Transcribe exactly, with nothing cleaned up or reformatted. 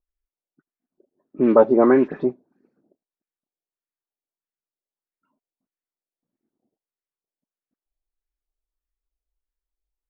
Básicamente, sí.